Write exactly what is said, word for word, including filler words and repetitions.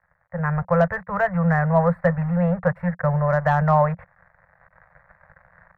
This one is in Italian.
con l'apertura di un nuovo stabilimento a circa un'ora da noi.